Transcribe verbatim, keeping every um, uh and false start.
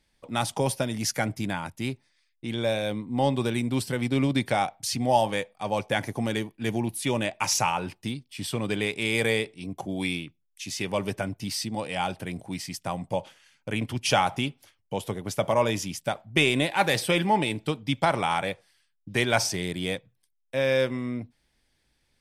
nascosta negli scantinati. Il mondo dell'industria videoludica si muove a volte anche come l'evoluzione a salti. Ci sono delle ere in cui ci si evolve tantissimo e altre in cui si sta un po' rintucciati, posto che questa parola esista. Bene, adesso è il momento di parlare della serie. Ehm,